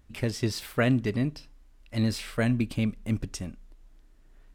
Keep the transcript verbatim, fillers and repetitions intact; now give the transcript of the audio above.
because his friend didn't, and his friend became impotent.